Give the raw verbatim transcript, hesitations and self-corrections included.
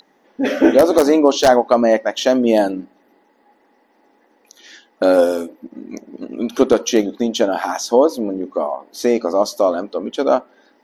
Ugye azok az ingosságok, amelyeknek semmilyen ö, kötöttségük nincsen a házhoz, mondjuk a szék, az asztal, nem tudom micsoda,